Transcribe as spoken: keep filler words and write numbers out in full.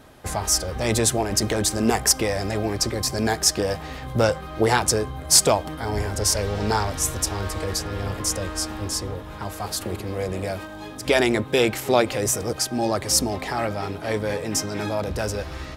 faster. They just wanted to go to the next gear and they wanted to go to the next gear, but we had to stop and we had to say, well, now it's the time to go to the United States and see what, how fast we can really go. Getting a big flight case that looks more like a small caravan over into the Nevada desert